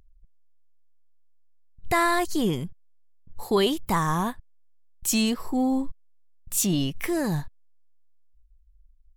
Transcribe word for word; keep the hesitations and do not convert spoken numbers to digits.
答应、回答，几乎、几个。